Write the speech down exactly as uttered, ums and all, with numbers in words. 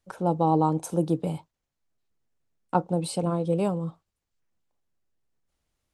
Kla bağlantılı gibi. Aklına bir şeyler geliyor mu?